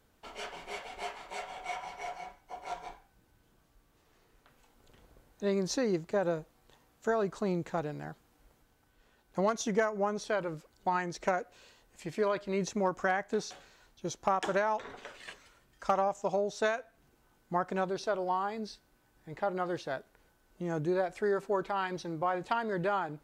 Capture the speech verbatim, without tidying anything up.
And you can see you've got a fairly clean cut in there. Now once you've got one set of lines cut, if you feel like you need some more practice, just pop it out, cut off the whole set, mark another set of lines, and cut another set. You know, do that three or four times, and by the time you're done,